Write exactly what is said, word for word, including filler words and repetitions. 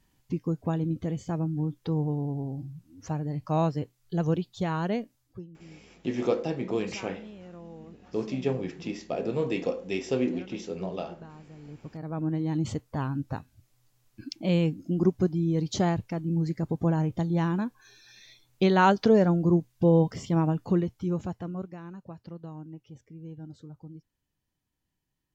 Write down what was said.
con i quali mi interessava molto fare delle cose, lavoricchiare. Quindi if you got time, you go and try roti john with cheese, but I don't know they got they serve it with cheese or not lah. All'epoca eravamo negli anni settanta, e un gruppo di ricerca di musica popolare italiana, e l'altro era un gruppo che si chiamava il Collettivo Fata Morgana, quattro donne che scrivevano sulla condizione